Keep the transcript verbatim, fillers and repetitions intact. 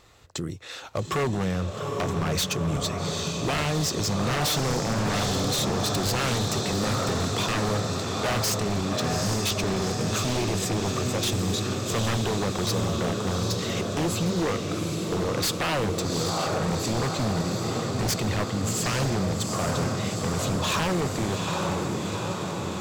A program of Maestro Music. RISE is a national online resource designed to connect and empower backstage and administrative and creative theater professionals from underrepresented backgrounds. If you work or aspire to work in the theater community, this can help you find your next project. And if you hire a theater